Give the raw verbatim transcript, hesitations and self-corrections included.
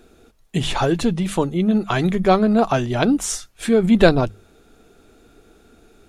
Ich halte die von Ihnen eingegangene Allianz für wider Natur.